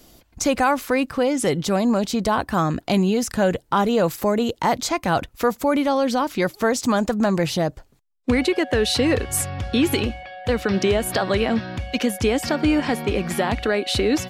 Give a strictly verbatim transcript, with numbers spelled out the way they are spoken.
Take our free quiz at join mochi dot com and use code audio forty at checkout for forty dollars off your first month of membership. Where'd you get those shoes? Easy. They're from D S W. Because D S W has the exact right shoes